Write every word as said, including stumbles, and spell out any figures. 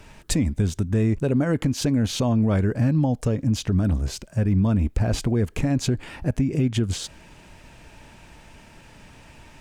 fifteenth is the day that American singer, songwriter, and multi-instrumentalist Eddie Money passed away of cancer at the age of